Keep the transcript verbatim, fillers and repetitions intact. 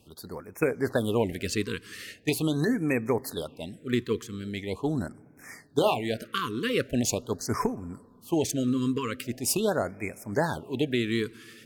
lite så dåligt. Så det spelar ingen roll vilka sidor. Det som är nu med brottsligheten och lite också med migrationen, det är ju att alla är på något sätt opposition. Så som om man bara kritiserar det som det är. Och då blir det ju